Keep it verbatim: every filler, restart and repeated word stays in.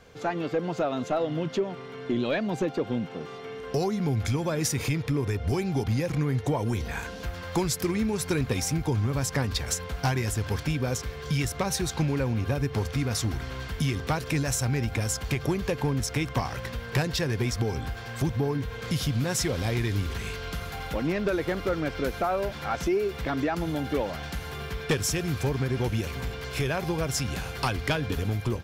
Años hemos avanzado mucho y lo hemos hecho juntos. Hoy Monclova es ejemplo de buen gobierno en Coahuila. Construimos treinta y cinco nuevas canchas, áreas deportivas y espacios como la Unidad Deportiva Sur y el Parque Las Américas, que cuenta con skate park, cancha de béisbol, fútbol y gimnasio al aire libre. Poniendo el ejemplo en nuestro estado, así cambiamos Monclova. Tercer informe de gobierno. Gerardo García, alcalde de Monclova.